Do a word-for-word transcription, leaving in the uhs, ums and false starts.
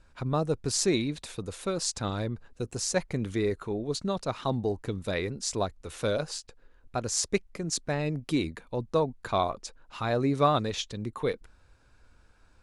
Her mother perceived for the first time that the second vehicle was not a humble conveyance like the first, but a spick-and-span gig or dog-cart, highly varnished and equipped.